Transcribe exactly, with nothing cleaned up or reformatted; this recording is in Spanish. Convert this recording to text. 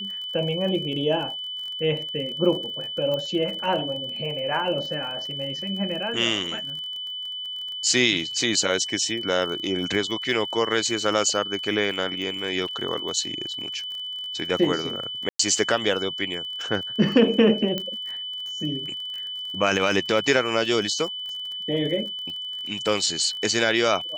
también elegiría este grupo, pues, pero si es algo en general, o sea, si me dicen en general, yo, Mm, bueno, sí, sí, sabes que sí. La, y el riesgo que uno corre si es al azar de que le den a alguien mediocre o algo así, es mucho. Estoy de sí, acuerdo. sí. la- Me hiciste cambiar de opinión. Sí, Vale, vale, te voy a tirar una yo, ¿listo? ok, ok. Entonces, escenario A.